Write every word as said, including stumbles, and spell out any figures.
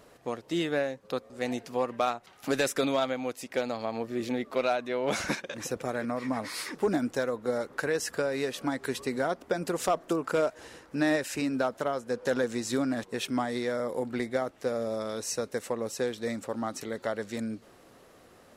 sportive, tot venit vorba. Vedeți că nu am emoții, că nu m-am obișnuit cu radio. Mi se pare normal. Pune-mi, te rog, crezi că ești mai câștigat pentru faptul că, ne fiind atras de televiziune, ești mai uh, obligat uh, să te folosești de informațiile care vin